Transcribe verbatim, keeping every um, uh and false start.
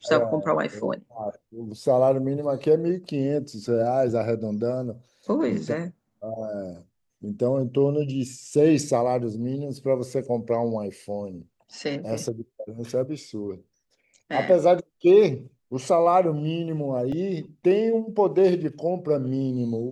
precisava é, comprar um iPhone. O salário mínimo aqui é mil e quinhentos reais, arredondando. Pois então, é. é. Então, em torno de seis salários mínimos para você comprar um iPhone. Sim. Essa diferença é absurda. É. Apesar de que o salário mínimo aí tem um poder de compra mínimo.